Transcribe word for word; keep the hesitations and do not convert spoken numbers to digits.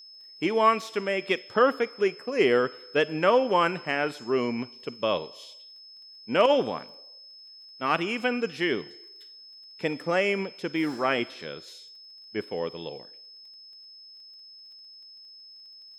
He wants to make it perfectly clear that no one has room to boast. No one, not even the Jew, can claim to be righteous before the Lord.